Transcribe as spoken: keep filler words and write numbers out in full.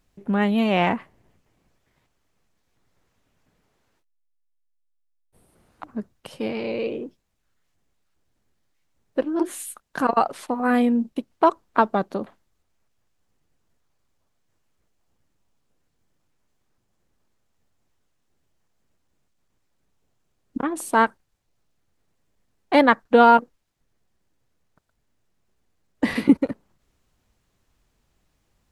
Ritmanya ya. Oke. Terus kalau selain TikTok apa tuh? Masak. Enak dong.